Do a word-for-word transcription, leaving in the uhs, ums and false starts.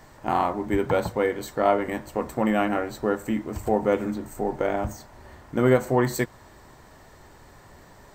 uh, would be the best way of describing it. It's about twenty-nine hundred square feet with four bedrooms and four baths. And then we got forty-six